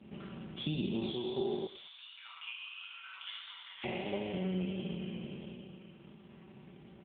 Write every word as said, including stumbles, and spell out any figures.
He also